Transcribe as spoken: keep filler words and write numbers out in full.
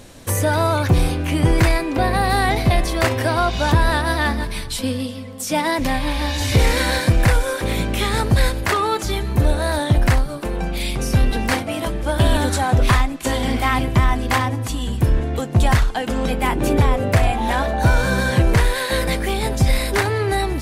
그냥 말해줘 거봐 쉽잖아 자꾸 가만 보지 말고 손 좀 내밀어봐 이도 저도 아는 티 나는 아니라는 티 웃겨 얼굴에 다 티나는데 너